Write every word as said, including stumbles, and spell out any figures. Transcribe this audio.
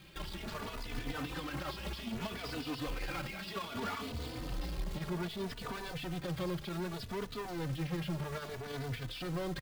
Informacje, wywiady i komentarze, czyli magazyn żużlowy Radia Zielona Góra. Jakub Lesiński, kłaniam się, witam panów Czarnego Sportu. W dzisiejszym programie pojawią się trzy wątki.